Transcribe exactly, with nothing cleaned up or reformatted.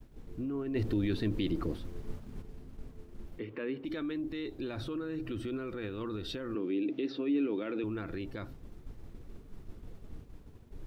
no en estudios empíricos. Estadísticamente, la zona de exclusión alrededor de Chernobyl es hoy el hogar de una rica